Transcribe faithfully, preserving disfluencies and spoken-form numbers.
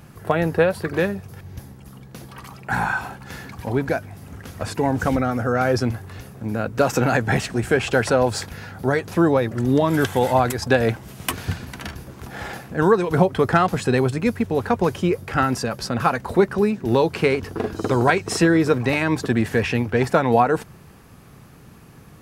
Fantastic day. Well, we've got a storm coming on the horizon, and uh, Dustin and I basically fished ourselves right through a wonderful August day. And really what we hope to accomplish today was to give people a couple of key concepts on how to quickly locate the right series of dams to be fishing based on water